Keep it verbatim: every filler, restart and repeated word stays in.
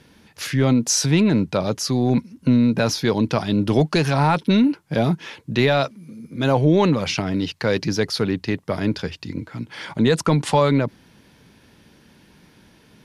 führen zwingend dazu, dass wir unter einen Druck geraten, ja, der mit einer hohen Wahrscheinlichkeit die Sexualität beeinträchtigen kann. Und jetzt kommt folgender